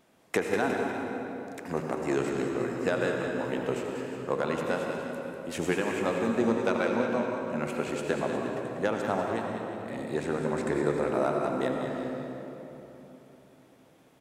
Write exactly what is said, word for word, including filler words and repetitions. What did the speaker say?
Crecerán los partidos provinciales, los movimientos localistas y sufriremos un auténtico terremoto en nuestro sistema político. Ya lo estamos viendo eh, y eso es lo que hemos querido trasladar también